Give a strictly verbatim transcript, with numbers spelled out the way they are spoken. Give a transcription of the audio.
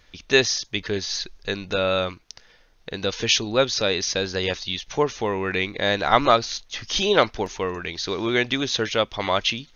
like this, because in the in the official website it says that you have to use port forwarding, and I'm not too keen on port forwarding. So what we're going to do is search up Hamachi,